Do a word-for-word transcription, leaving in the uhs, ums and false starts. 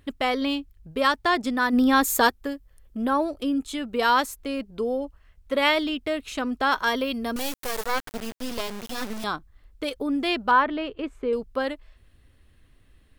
पैह्‌लें ब्याह्ता जनानियां सत्त, नौ इंच व्यास ते दो, त्रै लीटर क्षमता आह्‌ले नमें करवा खरीदी लैंदियां हियां ते उं'दे बाह्‌रले हिस्से उप्पर